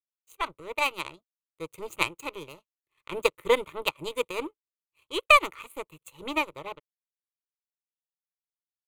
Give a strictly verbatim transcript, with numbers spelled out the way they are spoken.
시간 뭐다냐? 너 정신 안 차릴래? 앉아 그런 단계 아니거든. 일단은 가서 더 재미나게 놀아봐.